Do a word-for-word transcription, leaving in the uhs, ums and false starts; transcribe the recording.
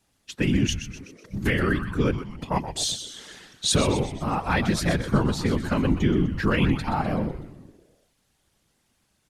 They use very good pumps. So uh, I just had Permaseal come and do drain tile